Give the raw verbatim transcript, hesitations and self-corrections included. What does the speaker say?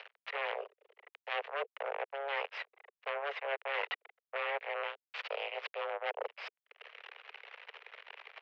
tonight, I've hoped for every night, and with regret, wherever Majesty has been released.